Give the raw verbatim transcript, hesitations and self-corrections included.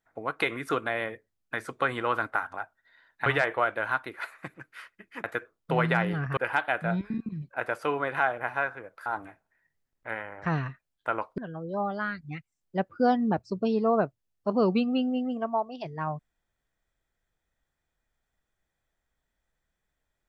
ผมว่าเก่งที่สุดในในซูเปอร์ฮีโร่ต่างๆละตัวใหญ่กว่าเดอะฮักอีกอาจจะอืตัวใหญ่มเหรอคะตัวเดอะฮักอาจอืจะมอาจจะสู้ไม่ได้นะถ้าเกิดข้างนะเออค่ะตลกเกิดเราย่อล่างเนี้ยแล้วเพื่อนแบบซูเปอร์ฮีโร่แบบเผลอๆวิ่งวิ่งวิ่งวิ่งแล้วมองไม่เห็นเรา